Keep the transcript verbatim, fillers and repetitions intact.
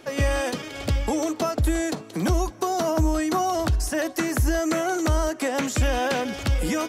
Unë pa ty nuk po muj mo, se ti zemrën ma kem shem. Jo